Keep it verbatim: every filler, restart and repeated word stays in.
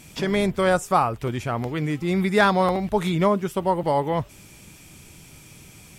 cemento e asfalto, diciamo, quindi ti invidiamo un pochino, giusto poco poco.